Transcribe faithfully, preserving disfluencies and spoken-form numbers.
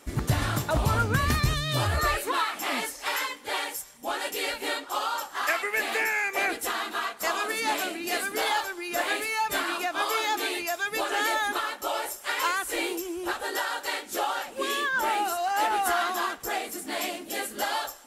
I wanna raise, wanna raise my hands and dance. Wanna give him all I every can. Every time I call every, his every, name, every, every, every, every, every, every, every, every wanna time. Lift my voice and I sing of the love and joy he Whoa. brings. Every time I praise his name, his love